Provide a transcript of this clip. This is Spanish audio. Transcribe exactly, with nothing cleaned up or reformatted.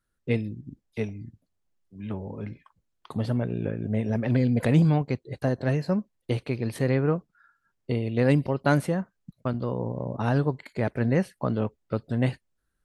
el, el, lo, el- ¿cómo se llama? El, el me- la- el me- el mecanismo que está detrás de eso es que el cerebro eh, le da importancia cuando a algo que, que aprendes, cuando lo tenés